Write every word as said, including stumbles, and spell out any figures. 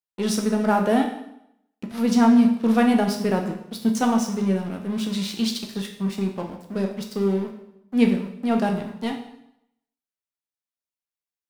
i że sobie dam radę. I powiedziałam, nie, kurwa, nie dam sobie rady. Po prostu sama sobie nie dam rady. Muszę gdzieś iść i ktoś musi mi pomóc, bo ja po prostu nie wiem, nie ogarniam, nie?